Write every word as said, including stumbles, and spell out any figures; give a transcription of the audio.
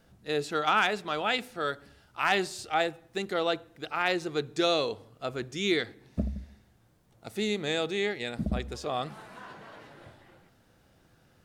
is her eyes. My wife, her eyes, I think, are like the eyes of a doe, of a deer. A female deer, you know, like the song.